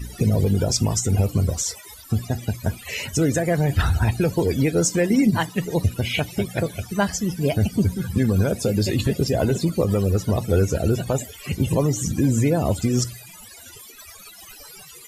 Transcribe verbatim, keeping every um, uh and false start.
Genau, wenn du das machst, dann hört man das. So, ich sage einfach mal Hallo, Iris Berlin. Hallo. Du machst nicht mehr. Nee, man hört es. Ich finde das ja alles super, wenn man das macht, weil das ja alles passt. Ich freue mich sehr auf dieses